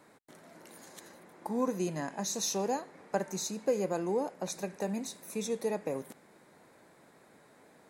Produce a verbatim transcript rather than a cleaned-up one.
Coordina, assessora, participa i avalua els tractaments fisioterapèutics.